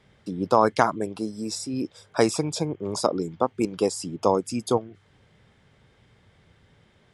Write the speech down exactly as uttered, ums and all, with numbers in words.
時代革命嘅意思係聲稱五十年不變嘅時代之中